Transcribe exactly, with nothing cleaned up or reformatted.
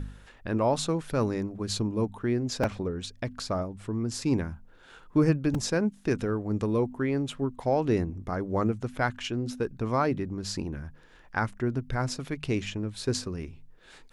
and also fell in with some Locrian settlers exiled from Messina, who had been sent thither when the Locrians were called in by one of the factions that divided Messina after the pacification of Sicily,